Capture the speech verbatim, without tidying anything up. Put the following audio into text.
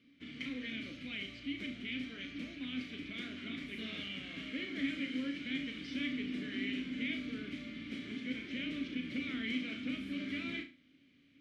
We're going to have a fight. Stephen Camper and Tomas Tatar dropped the gun. They were having words back in the second period, and Camper was going to challenge Tatar. He's a tough little guy.